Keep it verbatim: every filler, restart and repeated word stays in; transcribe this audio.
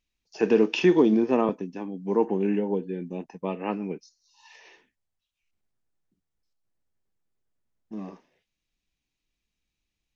제대로 키우고 있는 사람한테 이제 한번 물어보려고 이제 너한테 말을 하는 거지. 어.